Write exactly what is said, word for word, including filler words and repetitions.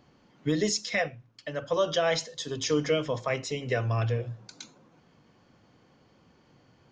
released Kemp and apologized to the children for fighting their mother.